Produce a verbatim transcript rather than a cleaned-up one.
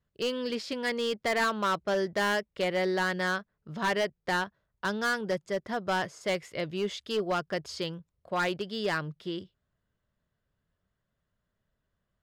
ꯏꯪ ꯂꯤꯁꯤꯡ ꯑꯅꯤ ꯇꯔꯥꯃꯥꯄꯜꯗ ꯀꯦꯔꯥꯂꯥꯅ ꯚꯥꯔꯠꯇ ꯑꯉꯥꯡꯗ ꯆꯠꯊꯕ ꯁꯦꯛꯁ ꯑꯦꯕ꯭ꯌꯨꯁꯀꯤ ꯋꯥꯀꯠꯁꯤꯡ ꯈ꯭ꯋꯥꯏꯗꯒꯤ ꯌꯥꯝꯈꯤ꯫